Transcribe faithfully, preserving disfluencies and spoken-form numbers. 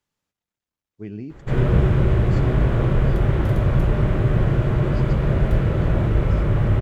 We leave to